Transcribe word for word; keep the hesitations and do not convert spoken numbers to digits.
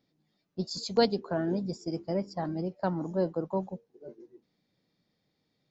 Iki kigo gikorana n'igisirikare cy'Amerika mu rwego rwo